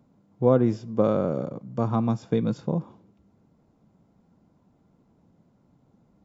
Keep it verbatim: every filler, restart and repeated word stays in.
what is Bahamas famous for?